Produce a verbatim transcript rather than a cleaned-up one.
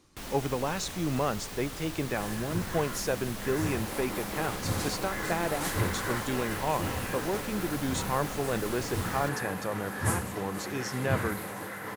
Over the last few months, they've taken down one point seven billion fake accounts to stop bad actors from doing harm. But working to reduce harmful and illicit content on their platforms is never done.